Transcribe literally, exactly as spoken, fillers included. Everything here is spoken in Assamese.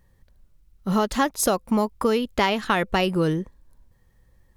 হঠাৎ চকমককৈ তাই সাৰ পাই গল